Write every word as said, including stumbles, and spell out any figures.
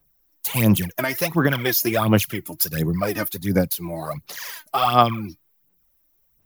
tangent. And I think we're going to miss the Amish people today. We might have to do that tomorrow. Um,